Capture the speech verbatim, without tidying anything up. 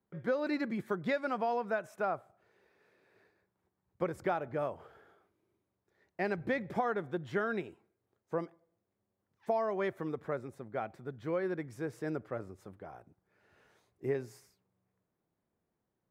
ability to be forgiven of all of that stuff. But it's got to go. And a big part of the journey from far away from the presence of God to the joy that exists in the presence of God is